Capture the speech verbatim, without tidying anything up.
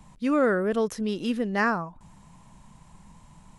You are a riddle to me even now.